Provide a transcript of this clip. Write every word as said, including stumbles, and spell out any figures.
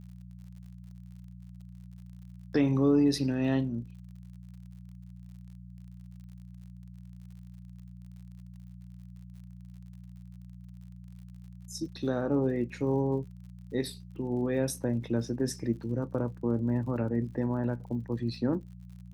Tengo diecinueve años. Sí, claro, de hecho estuve hasta en clases de escritura para poder mejorar el tema de la composición